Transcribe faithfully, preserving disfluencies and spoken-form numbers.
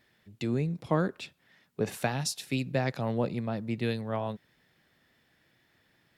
doing part with fast feedback on what you might be doing wrong.